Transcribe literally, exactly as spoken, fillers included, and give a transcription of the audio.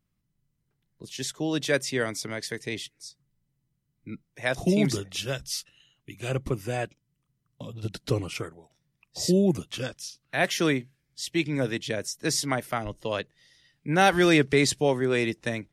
Let's just cool the Jets here on some expectations. Half cool teams... the Jets. We got to put that on a shirt. Will cool the Jets. Actually, speaking of the Jets, this is my final thought. Not really a baseball-related thing,